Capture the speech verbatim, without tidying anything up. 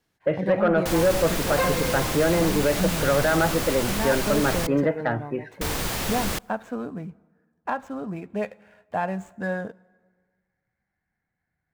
Es reconocido por su participación en diversos programas de televisión con Martín de Francisco. Yeah, absolutely. Absolutely. There, that is the